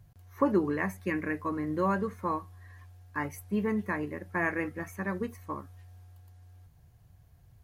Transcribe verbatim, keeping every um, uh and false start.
Fue Douglas quien recomendó a Dafoe a Steven Tyler para reemplazar a Whitford.